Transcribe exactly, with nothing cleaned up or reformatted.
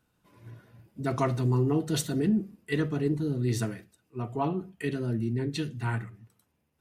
D'acord amb el Nou Testament, era parenta d'Elisabet, la qual era del llinatge d'Aaron.